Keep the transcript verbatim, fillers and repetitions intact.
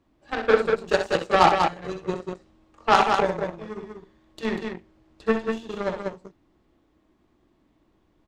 kind of person just as rock with, with, with classroom, do, do, do, traditional